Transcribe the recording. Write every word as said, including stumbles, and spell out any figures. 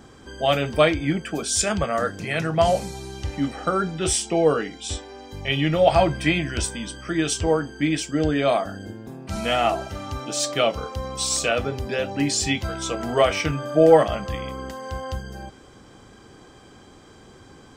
want to invite you to a seminar at Gander Mountain. You've heard the stories, and you know how dangerous these prehistoric beasts really are. Now, discover the seven deadly secrets of Russian boar hunting.